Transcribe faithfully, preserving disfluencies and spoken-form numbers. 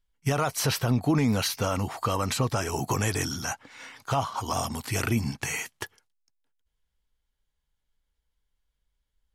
ja ratsastan kuningastaan uhkaavan sotajoukon edellä, kahlaamot ja rinteet.